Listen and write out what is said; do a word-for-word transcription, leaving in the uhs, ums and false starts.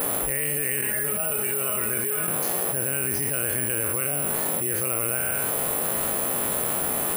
He, he notado, he tenido la percepción de tener visitas de gente de fuera y eso la verdad